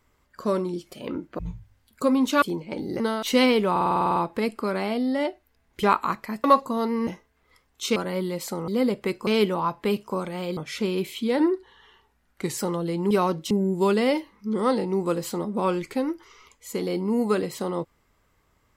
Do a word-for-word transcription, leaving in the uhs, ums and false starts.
con il tempo. Cominciamo un cielo a pecorelle, già a cacciamo con pecorelle sono le pecorelle, cielo a pecorelle, schäfchen, che sono le nuvole, no? Le nuvole sono Wolken, se le nuvole sono